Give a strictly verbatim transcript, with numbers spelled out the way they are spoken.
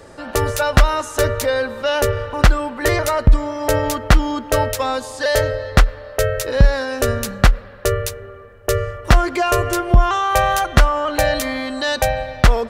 Tout savoir ce qu'elle fait, on oubliera tout, tout ton passé. Yeah. Regarde-moi dans les lunettes, oh